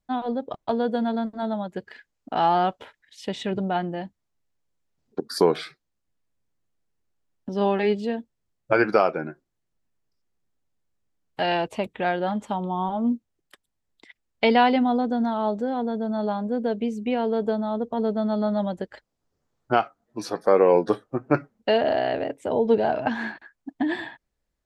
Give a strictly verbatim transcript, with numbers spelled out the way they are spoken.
alıp aladan alanı alamadık. Ap, şaşırdım ben de. Çok zor. Zorlayıcı. Hadi bir daha dene. Ee, tekrardan tamam. El alem aladanı aldı, aladan alandı da biz bir aladanı alıp aladan alanamadık. Heh, bu sefer oldu. Ee, evet oldu galiba.